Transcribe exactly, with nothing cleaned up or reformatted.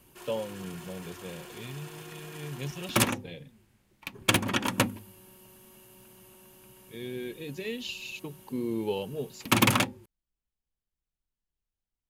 たんなんですね。えー、珍しいですね。えー、え前職はもう